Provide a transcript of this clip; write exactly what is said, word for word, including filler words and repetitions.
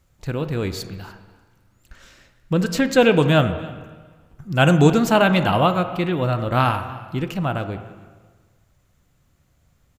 대로 되어 있습니다. 먼저 칠 절을 보면 나는 모든 사람이 나와 같기를 원하노라 이렇게 말하고